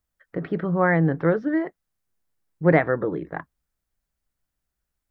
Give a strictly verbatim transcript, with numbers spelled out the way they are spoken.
The people who are in the throes of it would ever believe that.